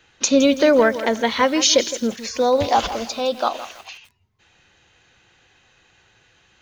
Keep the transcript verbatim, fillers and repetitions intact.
continued their work as the heavy ships moved slowly up Leyte Gulf.